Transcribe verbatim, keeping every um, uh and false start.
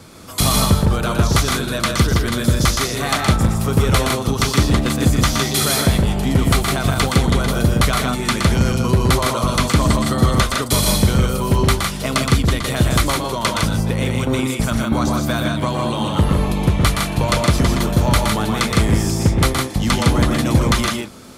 Uh, but I was chillin', never trippin', let this shit happen. Forget all the bullshit, let's get this shit crack. Beautiful California weather, got me in a good mood. All the homies call her girl, let's go up on good food. And we keep that cat smoke on us. The A one eighty come and watch the valley roll on. Ball to the ball, my niggas. You already know we get it.